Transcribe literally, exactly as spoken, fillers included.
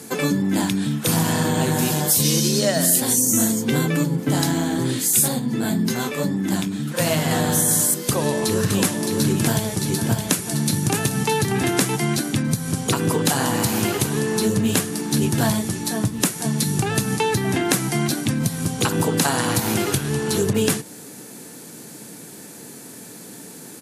Punta ay serious. San man mapunta, san man mapunta, presko lumilipad-lipad. Ako ay lumilipad. Ako ay lumilipad.